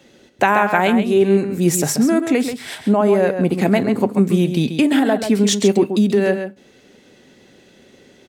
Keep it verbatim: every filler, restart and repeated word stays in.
da reingehen, wie ist das möglich, neue Medikamentengruppen wie die inhalativen Steroide